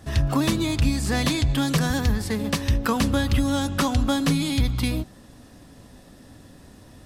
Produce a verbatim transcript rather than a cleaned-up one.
Kwenye giza litwangaze, kaumba jua, kaumba miti.